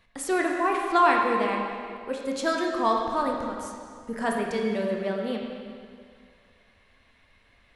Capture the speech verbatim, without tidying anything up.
A sort of white flower grew there, which the children called polypods, because they didn't know the real name.